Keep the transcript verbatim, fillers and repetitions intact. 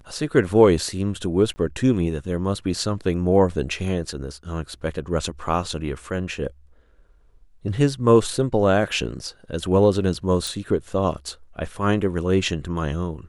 A secret voice seems to whisper to me that there must be something more than chance in this unexpected reciprocity of friendship. In his most simple actions, as well as in his most secret thoughts, I find a relation to my own.